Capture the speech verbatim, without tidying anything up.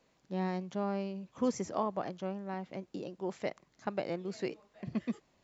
ya enjoy cruise is all about enjoying life and eat and grow fat come back then lose weight